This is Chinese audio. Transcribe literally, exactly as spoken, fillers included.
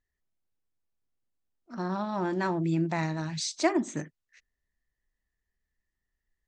哦，那我明白了，是这样子。